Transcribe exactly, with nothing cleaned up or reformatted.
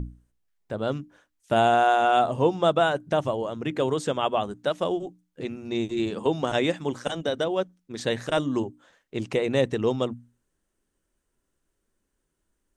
تمام. فهم بقى اتفقوا، امريكا وروسيا مع بعض اتفقوا ان هم هيحموا الخندق دوت، مش هيخلوا الكائنات اللي هم